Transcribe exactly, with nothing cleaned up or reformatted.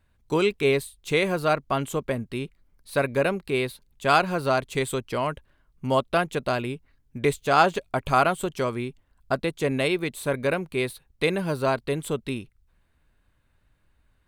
ਕੁੱਲ ਕੇਸ ਛੇ ਹਜ਼ਾਰ ਪੰਜ ਸੌ ਪੈਂਤੀ, ਸਰਗਰਮ ਕੇਸ ਚਾਰ ਹਜ਼ਾਰ ਛੇ ਸੌ ਚੋਂਹਠ, ਮੌਤਾਂ ਚਤਾਲੀ, ਡਿਸਚਾਰਜਡ ਅਠਾਰਾਂ ਸੌ ਚੌਵੀ ਅਤੇ ਚੇਨਈ ਵਿੱਚ ਸਰਗਰਮ ਕੇਸ ਤਿੰਨ ਹਜ਼ਾਰ ਤਿੰਨ ਸੌ ਤੀਹ।